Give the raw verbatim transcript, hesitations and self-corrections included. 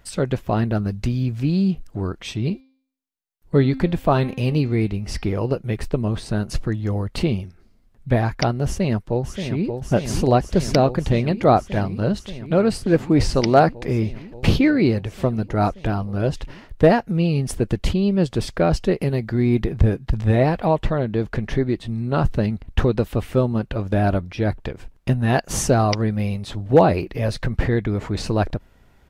are defined on the D V worksheet, where you can define any rating scale that makes the most sense for your team. Back on the sample sheet, let's select a cell containing a drop-down list. Notice that if we select a period from the drop-down list, that means that the team has discussed it and agreed that that alternative contributes nothing toward the fulfillment of that objective. And that cell remains white as compared to if we select a